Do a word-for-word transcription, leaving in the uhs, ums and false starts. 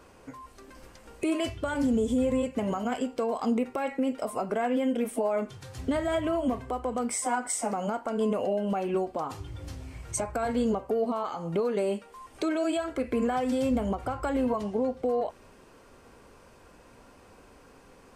Pilit pang hinihirit ng mga ito ang Department of Agrarian Reform na lalong magpapabagsak sa mga Panginoong may lupa. Sakaling makuha ang DOLE, tuluyang pipilayin ng makakaliwang grupo